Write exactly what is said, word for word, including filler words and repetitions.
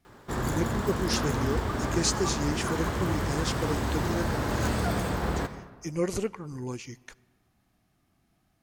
L'època posterior aquestes lleis foren publicades per Antoni de Cardona en ordre cronològic.